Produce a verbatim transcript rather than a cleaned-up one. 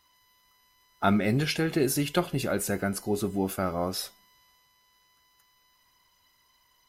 Am Ende stellte es sich doch nicht als der ganz große Wurf heraus.